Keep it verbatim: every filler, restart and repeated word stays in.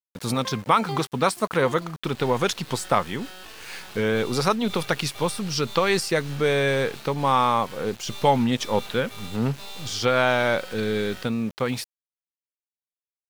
To znaczy Bank Gospodarstwa Krajowego, który te ławeczki postawił, yy, uzasadnił to w taki sposób, że to jest jakby, to ma yy, przypomnieć o tym, mhm. że yy, ten, to instytucja